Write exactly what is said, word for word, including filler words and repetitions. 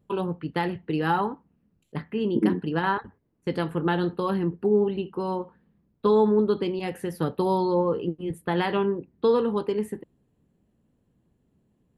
los hospitales privados, las clínicas privadas, se transformaron todas en público, todo el mundo tenía acceso a todo, instalaron, todos los hoteles se